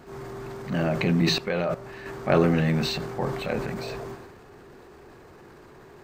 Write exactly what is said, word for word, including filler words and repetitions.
uh, can be sped up by eliminating the support side of things.